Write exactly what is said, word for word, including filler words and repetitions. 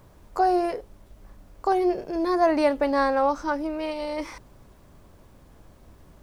ก้อยก้อยน่าจะเรียนไปนานแล้วอะค่ะพี่เมย์